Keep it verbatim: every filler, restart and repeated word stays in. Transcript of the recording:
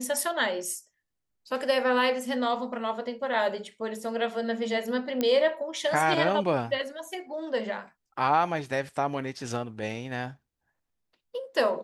sensacionais. Só que daí vai lá e eles renovam pra nova temporada. E, tipo, eles estão gravando na vigésima primeira com chance de renovar pra Caramba! vigésima segunda já. Ah, mas deve estar monetizando bem, né? Então,